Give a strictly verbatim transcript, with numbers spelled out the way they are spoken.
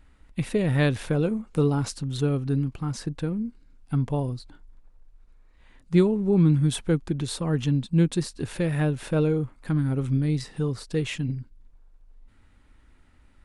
A fair-haired fellow, the last observed in a placid tone, and paused. The old woman who spoke to the sergeant noticed a fair-haired fellow coming out of Maze Hill Station.